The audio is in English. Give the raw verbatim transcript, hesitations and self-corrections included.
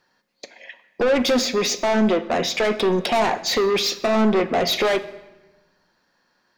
Or just responded by striking cats who responded by striking